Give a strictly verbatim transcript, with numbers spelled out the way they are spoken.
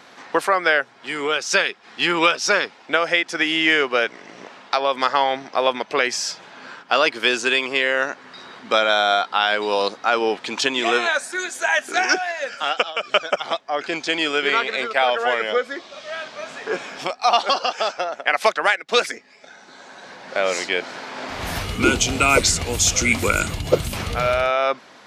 We're from there. U S A, U S A. No hate to the E U, but I love my home. I love my place. I like visiting here, but uh, I will I will continue living. Yeah, suicide silence. I'll, I'll, I'll continue living in California. And I fucked her right in the pussy. That would be good. Merchandise or streetwear? Uh.